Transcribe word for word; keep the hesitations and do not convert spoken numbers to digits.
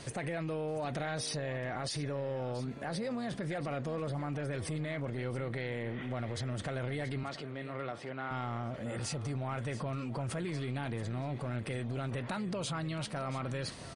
Está quedando atrás, eh, ha sido ha sido muy especial para todos los amantes del cine, porque yo creo que, bueno, pues en Euskal Herria quien más quien menos relaciona el séptimo arte con, con Félix Linares, ¿no? Con el que durante tantos años cada martes